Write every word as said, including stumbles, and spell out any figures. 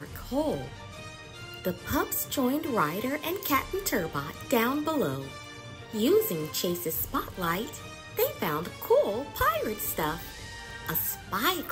Hole. The pups joined Ryder and Captain Turbot down below. Using Chase's spotlight, they found cool pirate stuff. A spy